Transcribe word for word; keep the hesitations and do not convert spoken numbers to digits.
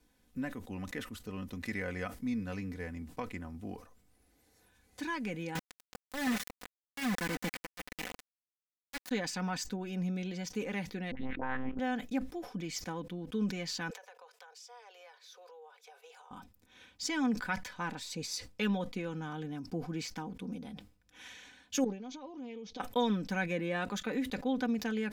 Näkökulmakeskustelu nyt on kirjailija Minna Lindgrenin Pakinan vuoro. Tragedia. Katsoja samastuu inhimillisesti erehtyneen ja puhdistautuu tuntiessaan tätä kohtaan sääliä, surua ja vihaa. Se on katharsis, emotionaalinen puhdistautuminen. Suurin osa urheilusta on tragediaa, koska yhtä kultamitalia